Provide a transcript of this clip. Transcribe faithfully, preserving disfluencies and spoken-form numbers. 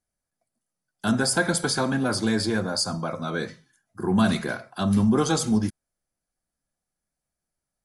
En destaca especialment l'església de Sant Bernabé, romànica, amb nombroses modificacions.